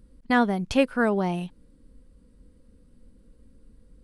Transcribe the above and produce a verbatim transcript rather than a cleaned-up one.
Now then, take her away."